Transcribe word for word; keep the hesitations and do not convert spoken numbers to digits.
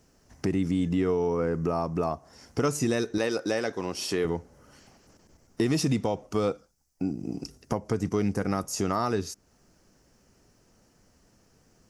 per i video e bla bla. Però sì, lei, lei- lei la conoscevo. E invece di pop, mh, pop tipo internazionale,